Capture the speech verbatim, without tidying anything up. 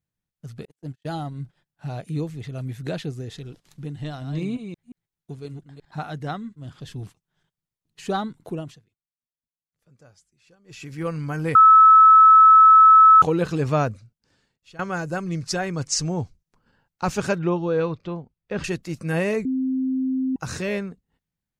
אז בעצם שם היופי של המפגש הזה של בין האני ובין האדם חשוב. שם כולם שווים. פנטסטי. שם יש שוויון מלא. הולך לבד. שם האדם נמצא עם עצמו. אף אחד לא רואה אותו. איך שתתנהג, אכן